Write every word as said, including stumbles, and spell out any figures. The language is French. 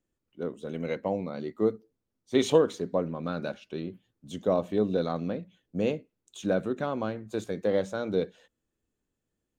Là, vous allez me répondre à l'écoute. C'est sûr que ce n'est pas le moment d'acheter du Caulfield le lendemain, mais tu la veux quand même. Tu sais, c'est intéressant de...